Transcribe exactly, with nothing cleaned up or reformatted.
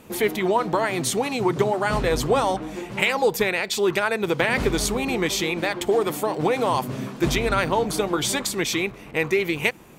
fifty-one, Brian Sweeney would go around as well. Hamilton actually got into the back of the Sweeney machine. That tore the front wing off the G and I Homes number six machine, and Davey Hamilton